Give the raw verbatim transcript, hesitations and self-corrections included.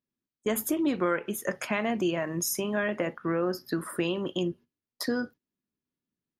Justin Bieber is a Canadian singer that rose to fame in two